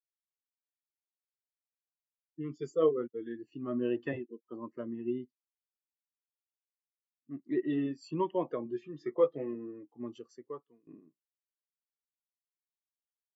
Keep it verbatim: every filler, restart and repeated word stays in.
Mm, c'est ça, ouais, les, les films américains, ils représentent l'Amérique. Mm. Et, et sinon, toi, en termes de films, c'est quoi ton, comment dire, c'est quoi ton,